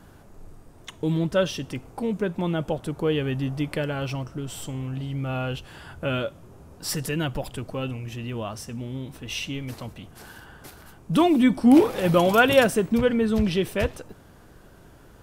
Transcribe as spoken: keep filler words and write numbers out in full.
Au montage, c'était complètement n'importe quoi. Il y avait des décalages entre le son, l'image. Euh, c'était n'importe quoi. Donc j'ai dit, ouais, c'est bon, on fait chier, mais tant pis. Donc du coup, eh ben, on va aller à cette nouvelle maison que j'ai faite.